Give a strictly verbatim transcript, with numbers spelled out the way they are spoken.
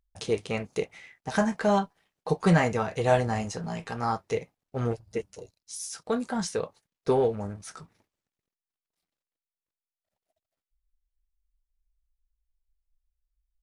経験って、なかなか国内では得られないんじゃないかなって思ってて、そこに関してはどう思いますか？